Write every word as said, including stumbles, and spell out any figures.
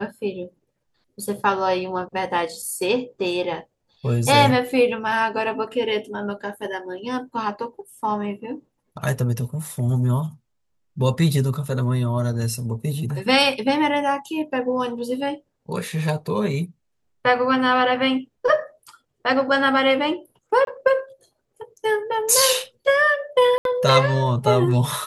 Meu filho, você falou aí uma verdade certeira. Pois É, é. meu filho, mas agora eu vou querer tomar meu café da manhã, porque eu já tô com fome, viu? Ai, também tô com fome, ó. Boa pedida o café da manhã, hora dessa, boa pedida. Vem, vem merendar aqui, pega o ônibus e vem. Poxa, já tô aí. Pega o Guanabara e vem. Pega o Guanabara e vem. Tá bom, tá bom.